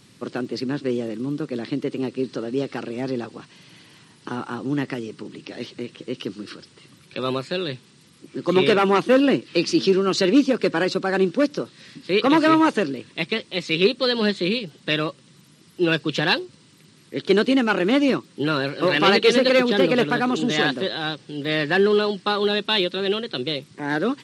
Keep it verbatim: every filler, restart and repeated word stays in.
importantes y más bella del mundo que la gente tenga que ir todavía a carrear el agua a, a una calle pública. Es, es, es que es muy fuerte. ¿Qué vamos a hacerle? ¿Cómo sí. que vamos a hacerle? Exigir unos servicios que para eso pagan impuestos. Sí, ¿Cómo que vamos a hacerle? Es que exigir podemos exigir, pero ¿nos escucharán? Es que no tiene más remedio. No, el remedio ¿Para qué se cree usted que les pagamos un sueldo? De, de darle una, un, una vez pa y otra de no también. Claro.